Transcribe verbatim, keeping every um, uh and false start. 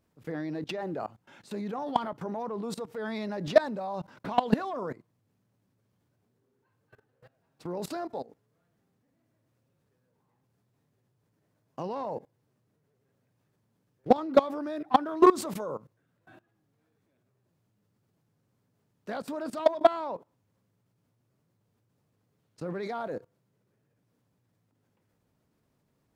Luciferian agenda. So you don't want to promote a Luciferian agenda called Hillary. It's real simple. Hello? One government under Lucifer. That's what it's all about. So everybody got it?